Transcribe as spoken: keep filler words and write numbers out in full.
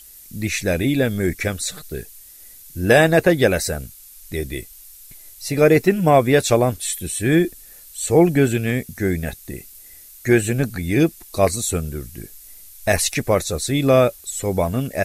Dişləri ilə möhkəm sıxdı. Lənətə gələsən, dedi. Siqaretin maviyə çalan tüstüsü sol gözünü göynətdi. Gözünü qıyıb qazı söndürdü. Əski parçası ilə sobanın